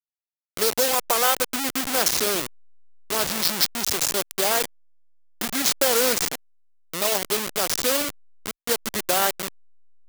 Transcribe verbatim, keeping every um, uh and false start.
levou uma palavra de indignação com as injustiças sociais e de esperança na organização e criatividade